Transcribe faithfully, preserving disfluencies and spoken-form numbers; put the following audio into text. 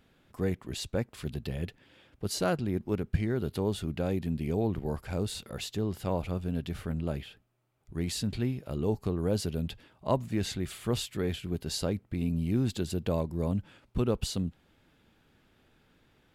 great respect for the dead, but sadly it would appear that those who died in the old workhouse are still thought of in a different light. Recently, a local resident, obviously frustrated with the site being used as a dog run, put up some